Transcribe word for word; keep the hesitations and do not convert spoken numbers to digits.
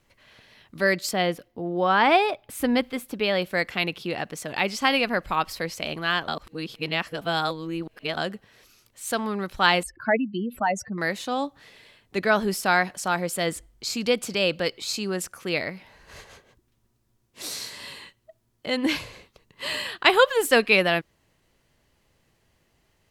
Verge says, what? Submit this to Bailey for a kind of cute episode. I just had to give her props for saying that. Someone replies, Cardi B flies commercial. The girl who saw, saw her says, she did today, but she was clear. And I hope this is okay that I'm